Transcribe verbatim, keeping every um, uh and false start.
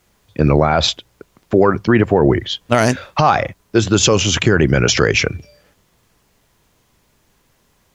in the last four, three to four weeks. All right. Hi, this is the Social Security Administration.